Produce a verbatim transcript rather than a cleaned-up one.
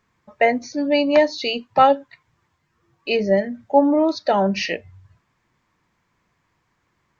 Pennsylvania State Park is in Kumrose Township.